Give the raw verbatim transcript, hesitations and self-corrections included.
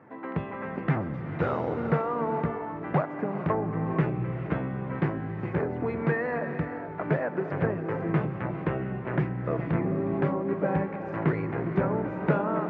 This fantasy of you on your back, breathing, don't stop.